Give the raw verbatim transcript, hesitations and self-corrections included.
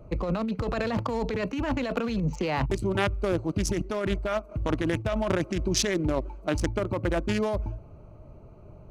económico para las cooperativas de la provincia. Es un acto de justicia histórica porque le estamos restituyendo al sector cooperativo